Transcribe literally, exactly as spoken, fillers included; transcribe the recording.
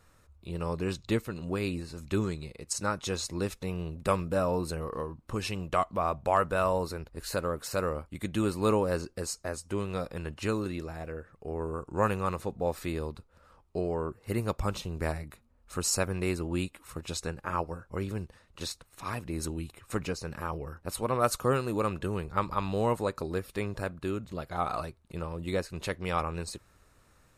You know, there's different ways of doing it. It's not just lifting dumbbells or, or pushing dar- uh, barbells and et cetera, et cetera. You could do as little as, as, as doing a, an agility ladder or running on a football field or hitting a punching bag for seven days a week for just an hour, or even just five days a week for just an hour. That's what I'm, that's currently what I'm doing. I'm, I'm more of like a lifting type dude. Like I, like, you know, you guys can check me out on Instagram.